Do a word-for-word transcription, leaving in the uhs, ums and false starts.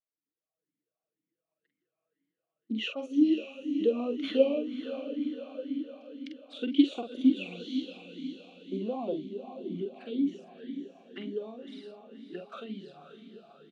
Il choisit de montrer ce qui s'affiche. Et non, le Christ annonce le Christ.